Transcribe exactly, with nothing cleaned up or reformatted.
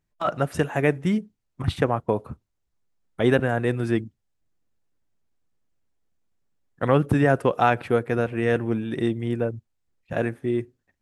نفس الحاجات دي ماشيه مع كاكا، بعيدا عن انه زج. انا قلت دي هتوقعك شويه كده، الريال والاي ميلان، مش عارف ايه.